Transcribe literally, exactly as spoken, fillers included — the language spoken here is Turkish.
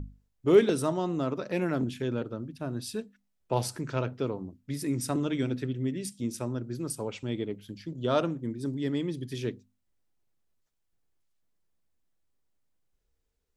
Böyle zamanlarda en önemli şeylerden bir tanesi baskın karakter olmak. Biz insanları yönetebilmeliyiz ki insanlar bizimle savaşmaya gelebilsin. Çünkü yarın bir gün bizim bu yemeğimiz bitecek.